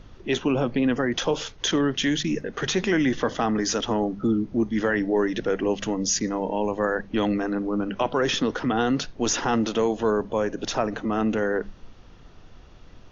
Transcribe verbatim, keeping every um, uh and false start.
It will have been a very tough tour of duty, particularly for families at home who would be very worried about loved ones, you know, all of our young men and women. Operational command was handed over by the battalion commander